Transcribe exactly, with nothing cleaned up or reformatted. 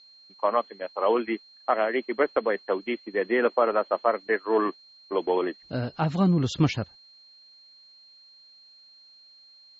امکانات میسرول دي هغه اړیکې بیرته باید تودې شي. د دې لپاره دا سفر ډېر رول لوبولی شي. افغان ولسمشر